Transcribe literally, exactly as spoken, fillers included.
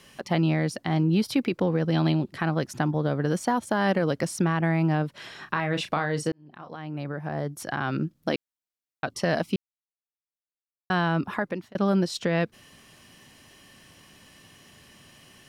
ten years. And used to people really only kind of like stumbled over to the South Side or like a smattering of Irish bars in outlying neighborhoods, um, like out to a few um, Harp and Fiddle in the Strip.